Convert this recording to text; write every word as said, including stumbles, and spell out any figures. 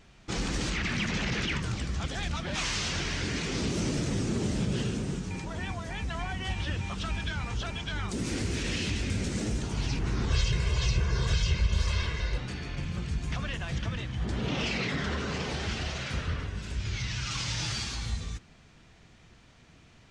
I'm hit, I'm hit! We're hit, we're hitting the right engine! I'm shutting it down, I'm shutting it down! Coming in, Knights, coming in!